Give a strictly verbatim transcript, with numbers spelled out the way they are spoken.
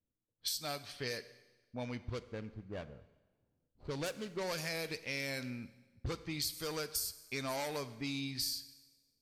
snug fit when we put them together. So let me go ahead and put these fillets in all of these